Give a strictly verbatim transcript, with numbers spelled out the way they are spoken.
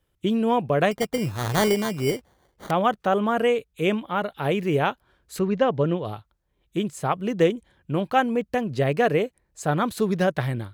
ᱤᱧ ᱱᱚᱶᱟ ᱵᱟᱰᱟᱭ ᱠᱟᱛᱮᱧ ᱦᱟᱦᱟᱲᱟ ᱞᱮᱱᱟ ᱡᱮ ᱥᱟᱶᱟᱨ ᱛᱟᱞᱢᱟ ᱨᱮ ᱮᱢ ᱟᱨ ᱟᱭ ᱨᱮᱭᱟᱜ ᱥᱩᱵᱤᱫᱷᱟ ᱵᱟᱹᱱᱩᱜᱼᱟ ᱾ ᱤᱧ ᱥᱟᱵ ᱞᱤᱫᱟᱹᱧ ᱱᱚᱝᱠᱟᱱ ᱢᱤᱫᱴᱟᱝ ᱡᱟᱭᱜᱟ ᱨᱮ ᱥᱟᱱᱟᱢ ᱥᱩᱵᱤᱫᱷᱟ ᱛᱟᱦᱮᱱᱟ ᱾